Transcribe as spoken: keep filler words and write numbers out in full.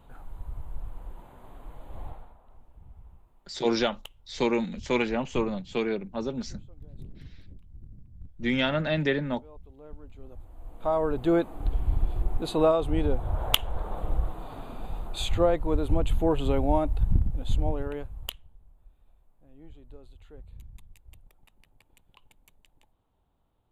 Soracağım. Sorum, soracağım sorunun. Soruyorum. Hazır mısın? Dünyanın en derin nok power to do it. This allows me to strike with as much force as I want in a small area. And it usually does the trick.